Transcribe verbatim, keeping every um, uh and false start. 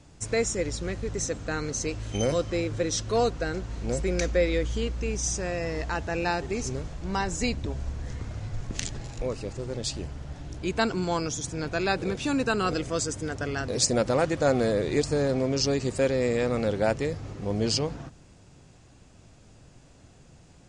τις τέσσερις μέχρι τις επτά και μισή, ναι. ότι βρισκόταν ναι. στην περιοχή της ε, Αταλάντης ναι. μαζί του. Όχι, αυτό δεν ισχύει. Ήταν μόνος του στην Αταλάντη. Με ποιον ήταν ο αδελφός σας στην Αταλάντη? Στην Αταλάντη ήταν, ήρθε, νομίζω είχε φέρει έναν εργάτη, νομίζω.